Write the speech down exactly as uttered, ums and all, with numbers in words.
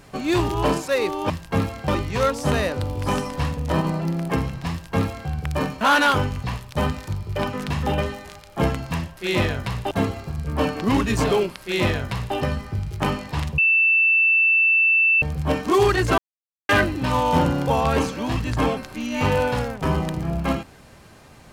You are safe for yourselves. Hannah, fear. Rudy's don't fear. Rudy's don't fear. No, boys, Rudy's don't fear.